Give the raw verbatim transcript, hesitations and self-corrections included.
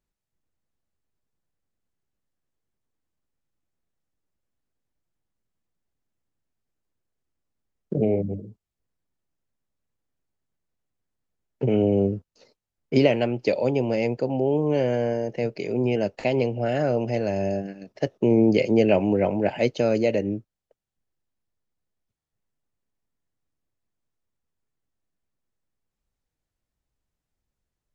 Ừ. Ừ. Ý là năm chỗ nhưng mà em có muốn ờ, theo kiểu như là cá nhân hóa không hay là thích dạng như rộng rộng rãi cho gia đình?